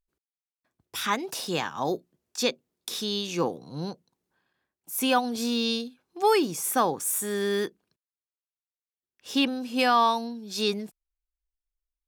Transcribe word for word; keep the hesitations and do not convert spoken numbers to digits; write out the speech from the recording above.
板條接其容，將伊為所思，馨香人